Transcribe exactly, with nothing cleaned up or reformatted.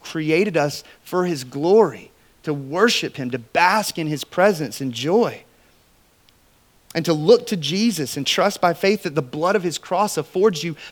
created us for his glory, to worship him, to bask in his presence and joy, and to look to Jesus and trust by faith that the blood of his cross affords you